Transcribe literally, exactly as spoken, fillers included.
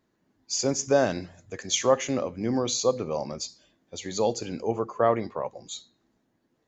Since then, the construction of numerous subdevelopments has resulted in overcrowding problems.